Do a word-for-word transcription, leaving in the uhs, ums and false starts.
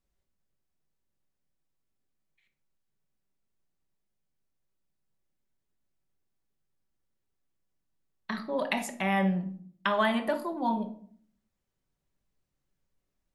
Aku S N. Awalnya tuh aku mau